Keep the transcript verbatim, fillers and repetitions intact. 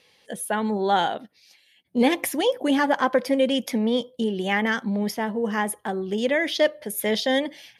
Some love. Next week, we have the opportunity to meet Ileana Musa, who has a leadership position